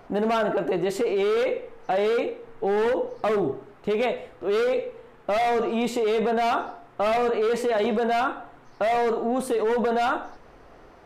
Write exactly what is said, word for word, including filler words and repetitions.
निर्माण करते हैं, जैसे ए, ऐ, ओ, औ, ठीक है। तो ए और ई से ए बना, और ए से आई बना, और ऊ से ओ बना,